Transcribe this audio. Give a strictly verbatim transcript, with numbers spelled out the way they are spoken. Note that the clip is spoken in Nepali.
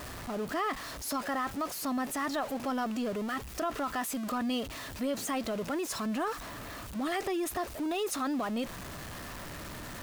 हरूका सकारात्मक समाचार र उपलब्धिहरू मात्र प्रकाशित गर्ने वेबसाइटहरू पनि छन् र मलाई त यस्ता कुनै छन् भन्ने